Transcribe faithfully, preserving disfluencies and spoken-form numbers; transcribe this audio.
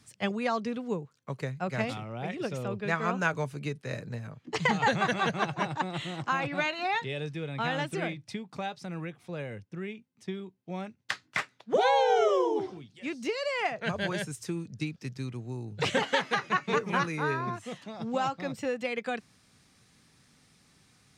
and we all do the woo. Okay. Okay. Gotcha. All right. You look so, so good, now, girl. I'm not going to forget that now. Are you ready, Ann? Yeah, let's do it. On all right, let's three, do it. Two claps on a Ric Flair. Three, two, one. Woo! Woo! Yes. You did it. My voice is too deep to do the woo. It really is. Welcome to the Data Code.